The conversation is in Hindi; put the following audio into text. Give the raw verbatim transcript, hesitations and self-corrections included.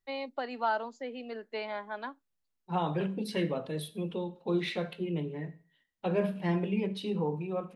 में परिवारों से ही मिलते हैं, है ना। हाँ बिल्कुल सही बात है, इसमें तो कोई शक ही नहीं है। अगर फैमिली अच्छी होगी और